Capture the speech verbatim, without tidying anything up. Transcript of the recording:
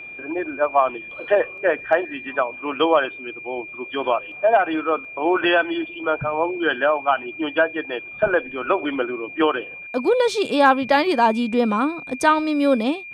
ဒီနေ့လက်ကနေအထက်ကခိုင်းစီကြောင့်သူတို့လောက်ရတယ်ဆိုတဲ့သဘောကိုသူတို့ပြောသွားတယ်အဲ့ဒါတွေတော့ဘိုးလေယာမီစီမံခန့်ခွဲမှုရဲ့လက်အောက်ကနေညွှန်ကြားချက်နဲ့ဆက်လက်ပြီးတော့လုပ်ဝေးမယ်လို့တော့ပြောတယ်အခုလက်ရှိ A R တိုင်းဒေသကြီးအတွင်းမှာအကြောင်းမျိုးမျိုးနဲ့